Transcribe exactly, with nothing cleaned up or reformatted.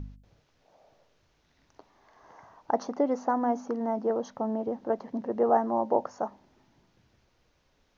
а четыре самая сильная девушка в мире против непробиваемого бокса